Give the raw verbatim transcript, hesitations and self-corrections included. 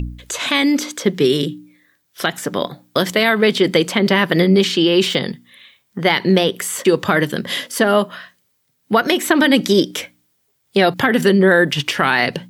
tend to be flexible. If they are rigid, they tend to have an initiation that makes you a part of them. So what makes someone a geek? You know, part of the nerd tribe.